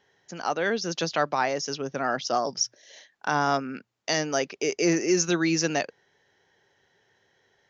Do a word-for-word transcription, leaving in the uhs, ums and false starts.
and others is just our biases within ourselves. Um, and like, it, it is the reason that